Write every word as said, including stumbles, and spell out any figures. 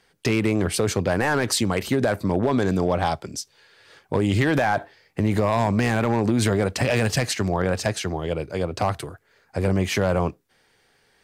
dating or social dynamics, you might hear that from a woman, and then what happens? Well, you hear that and you go, oh man, I don't want to lose her. I got to, te- I got to text her more. I got to text her more. I got to, I got to talk to her. I got to make sure I don't